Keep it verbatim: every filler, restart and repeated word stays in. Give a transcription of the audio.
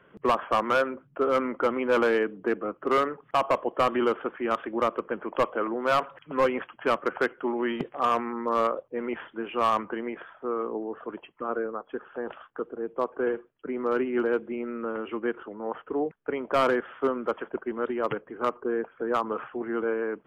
plasament în căminele de bătrâni, apa potabilă să fie asigurată pentru toată lumea. Noi, instituția prefectului, am emis deja, am trimis o solicitare în acest sens către toate primăriile din județul nostru, prin care sunt aceste primării avertizate să ia măsurile